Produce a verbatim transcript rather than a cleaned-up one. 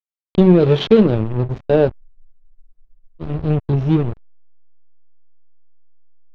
Какими решениями не стоят инклюзивность?